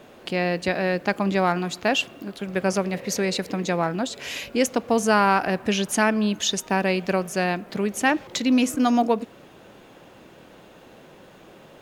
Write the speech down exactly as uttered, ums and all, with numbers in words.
taką działalność też, chociażby Gazownia wpisuje się w tą działalność. Jest to poza Pyrzycami przy Starej Drodze Trójce, czyli miejsce no, mogło być